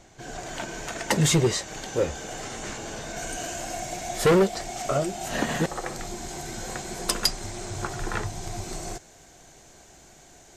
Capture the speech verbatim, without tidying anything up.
You see this? Where? Film it. Um.